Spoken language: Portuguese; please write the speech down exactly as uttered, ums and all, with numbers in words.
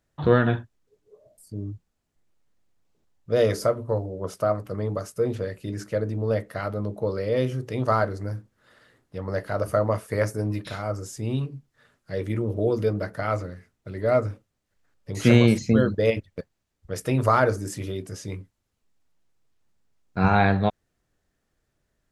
ator, né? Sim. Velho, sabe qual eu gostava também bastante, velho? Aqueles que era de molecada no colégio, tem vários, né? E a molecada faz uma festa dentro de casa, assim, aí vira um rolo dentro da casa, velho, tá ligado? Tem um que chama Sim, Super sim. Bad, velho. Mas tem vários desse jeito, assim. Ah,